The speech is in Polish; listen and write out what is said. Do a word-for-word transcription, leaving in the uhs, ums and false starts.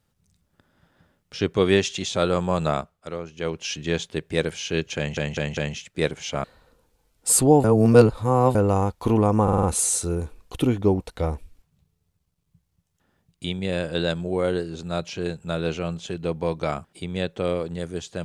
Przypowieści Salomona, rozdział trzydziesty pierwszy, część, część, część pierwsza. Słowo Melchawela, króla Maassy, których go utka. Imię Lemuel znaczy należący do Boga. Imię to nie występuje